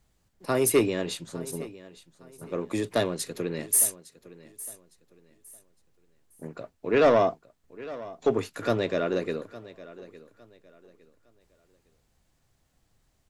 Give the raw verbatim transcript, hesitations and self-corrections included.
単位制限あるし、そもそも。なんかろくじゅう単位までしか取れないやつ。なんか、俺らは、ほぼ引っかかんないからあれだけど。